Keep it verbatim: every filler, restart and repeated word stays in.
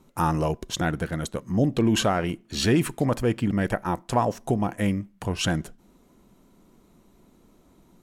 Aanloop snijden de renners de Monte Lussari zeven komma twee kilometer à twaalf komma één procent.